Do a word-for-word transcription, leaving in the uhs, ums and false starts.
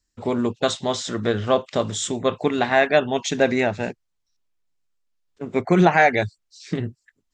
كله بكاس مصر بالرابطة بالسوبر، كل حاجة الماتش ده بيها، فاهم؟ بكل حاجة.